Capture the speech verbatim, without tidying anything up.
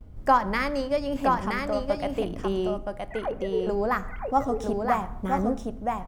ก่อนหน้านี้ก็ยังเห็นทำตัวปกติดีรู้ล่ะว่าเขาคิดแบบนั้นเขาคิดแบบ